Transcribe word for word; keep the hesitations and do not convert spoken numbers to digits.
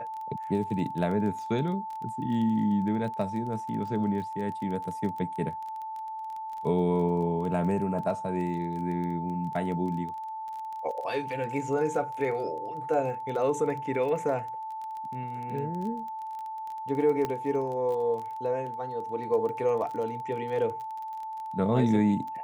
¿Qué preferís? ¿La mete al suelo? Así, de una estación, así, no sé, Universidad de Chile, una estación cualquiera. O la mete una taza de, de un baño público. Ay, pero ¿qué son esas preguntas? Que las dos son asquerosas. Mm, ¿Eh? yo creo que prefiero lavar el baño público porque lo, lo limpio primero. No, Ay, y, sí. y